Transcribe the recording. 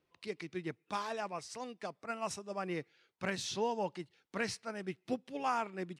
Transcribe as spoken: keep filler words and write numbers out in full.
keď príde páľava slnka, prenasledovanie pre slovo, keď prestane byť populárne, byť